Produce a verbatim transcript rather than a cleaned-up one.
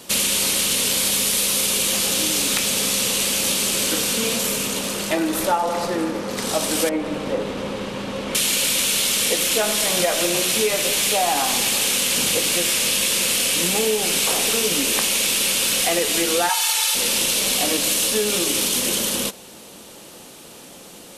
The peace and the solitude of the rainy day. It's something that when you hear the sound, it just moves through you, and it relaxes, and it soothes you.